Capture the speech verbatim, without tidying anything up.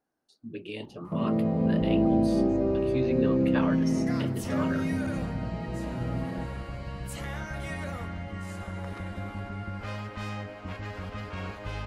began to mock the Angles, accusing them of cowardice and dishonor.